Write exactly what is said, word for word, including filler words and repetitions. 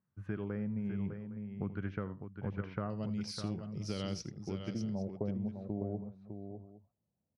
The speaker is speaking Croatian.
zeleni, zeleni održav, održavani su za razliku od Rima u kojemu su